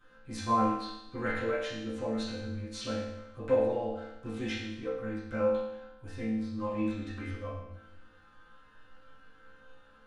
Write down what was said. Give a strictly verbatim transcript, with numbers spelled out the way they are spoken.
His violence, the recollection of the forester whom he had slain, above all, the vision of the upraised belt, were things not easily to be forgotten.